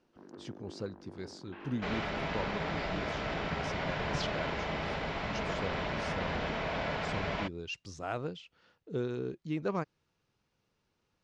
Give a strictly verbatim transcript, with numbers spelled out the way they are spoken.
se o Conselho tivesse proibido totalmente os juízes aceitarem esses cargos. Isto são, são, são medidas pesadas uh, e ainda bem.